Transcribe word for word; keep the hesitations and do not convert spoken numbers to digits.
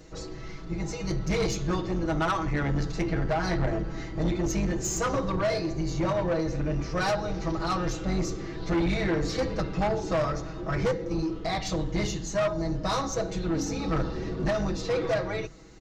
You can see the dish built into the mountain here in this particular diagram. And you can see that some of the rays, these yellow rays that have been traveling from outer space for years, hit the pulsars or hit the actual dish itself and then bounce up to the receiver, then which take that radiation